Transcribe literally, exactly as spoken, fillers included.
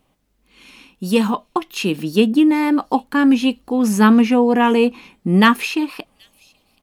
Jeho oči v jediném okamžiku zamžouraly na všech